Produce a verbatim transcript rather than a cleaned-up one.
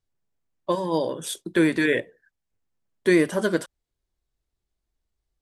哦，是对对对，他这个。